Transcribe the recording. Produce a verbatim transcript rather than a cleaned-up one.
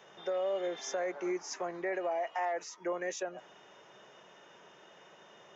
The website is funded by ads, donations,